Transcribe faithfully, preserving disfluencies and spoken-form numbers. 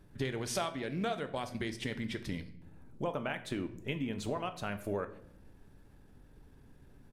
Data Wasabi, another Boston-based championship team. Welcome back to Indians warm-up time for